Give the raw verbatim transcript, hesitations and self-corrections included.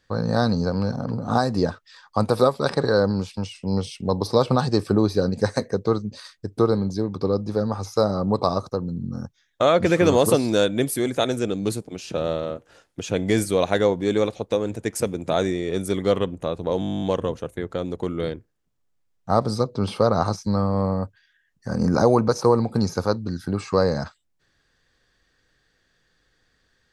يعني ده م- عادي يعني. هو انت في الاول وفي الاخر مش مش مش ما تبصلهاش من ناحيه الفلوس يعني ك- كتور التورنمنتس دي والبطولات دي فاهم، حاسسها متعه اكتر من اه مش كده كده، ما فلوس بس. اصلا نمسي يقول لي تعالى ننزل ننبسط، مش ه... مش هنجز ولا حاجه، وبيقول لي ولا تحط امل انت تكسب، انت عادي انزل جرب، انت هتبقى ام مره ومش عارف ايه والكلام ده كله يعني. اه بالظبط، مش فارقه، حاسس انه يعني الاول بس هو اللي ممكن يستفاد بالفلوس شويه يعني.